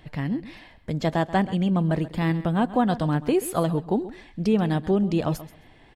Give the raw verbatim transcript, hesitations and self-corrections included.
Kan, pencatatan ini memberikan pengakuan otomatis oleh hukum dimanapun di Australia.